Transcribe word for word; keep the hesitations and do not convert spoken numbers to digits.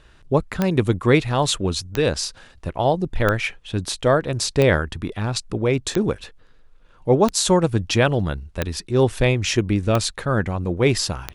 What kind of a great house was this, that all the parish should start and stare to be asked the way to it? Or what sort of a gentleman, that his ill fame should be thus current on the wayside?